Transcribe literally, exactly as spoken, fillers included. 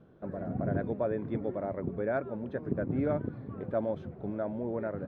Para, para la Copa den tiempo para recuperar, con mucha expectativa, estamos con una muy buena relación.